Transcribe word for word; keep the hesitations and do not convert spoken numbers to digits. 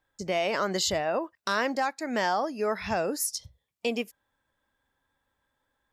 Today on the show, I'm Doctor Mel, your host. And if